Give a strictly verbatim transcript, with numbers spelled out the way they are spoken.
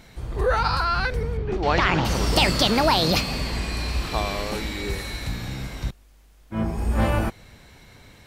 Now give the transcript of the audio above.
Run! Why Darn it, they're getting away. Oh, yeah.